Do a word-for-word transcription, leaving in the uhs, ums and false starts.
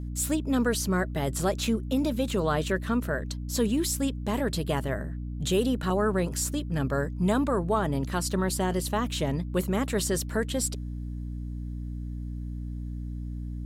Sleep Number Smart Beds let you individualize your comfort so you sleep better together. J D Power ranks Sleep Number number one in customer satisfaction with mattresses purchased